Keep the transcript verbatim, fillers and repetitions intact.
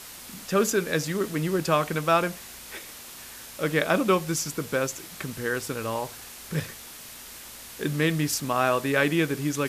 Tosin, as you were, when you were talking about him, okay, I don't know if this is the best comparison at all, but it made me smile. The idea that he's like